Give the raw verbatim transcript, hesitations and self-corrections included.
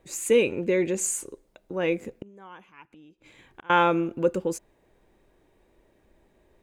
sing. They're just like not happy um, with the whole